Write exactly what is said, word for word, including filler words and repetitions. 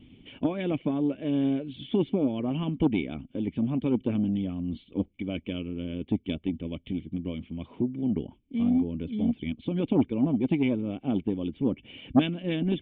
Ja, i alla fall eh, så svarar han på det. Liksom, han tar upp det här med nyans och verkar eh, tycka att det inte har varit tillräckligt med bra information då mm. angående sponsringen. Mm. Som jag tolkar honom. Jag tycker hela ärligt det var lite svårt. Men eh, nu